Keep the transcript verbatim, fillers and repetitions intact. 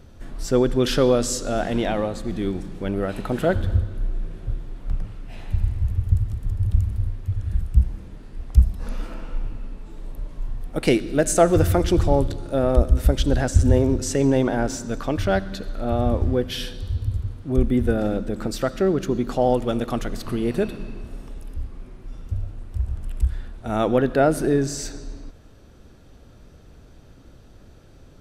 So it will show us uh, any errors we do when we write the contract. Okay, let's start with a function called, uh, the function that has the name, same name as the contract, uh, which will be the, the constructor, which will be called when the contract is created. Uh, what it does is